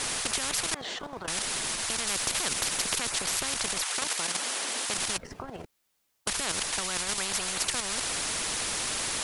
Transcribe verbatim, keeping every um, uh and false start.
Joshua's shoulder in an attempt to catch a sight of his profile, and he exclaimed, without, however, raising his tone,